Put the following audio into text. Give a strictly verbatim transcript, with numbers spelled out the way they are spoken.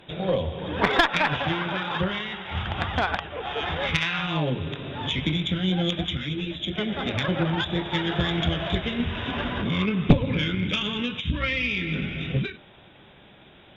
Squirrel. Cow. Chickadee China, the Chinese chicken. You have a drumstick in your brain truck chicken. On a boat and on a train.